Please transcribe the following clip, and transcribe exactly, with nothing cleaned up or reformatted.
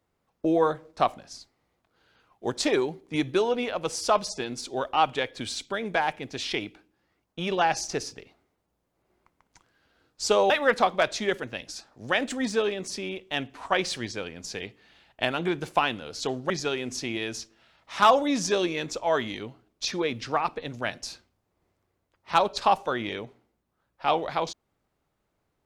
or toughness. Or two, the ability of a substance or object to spring back into shape, elasticity. So tonight we're going to talk about two different things, rent resiliency and price resiliency, and I'm going to define those. So resiliency is, how resilient are you to a drop in rent? How tough are you? How, how